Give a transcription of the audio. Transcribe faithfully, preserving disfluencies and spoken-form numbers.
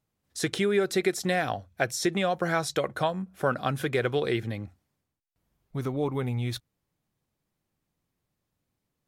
Secure your tickets now at sydney opera house dot com for an unforgettable evening. With award-winning news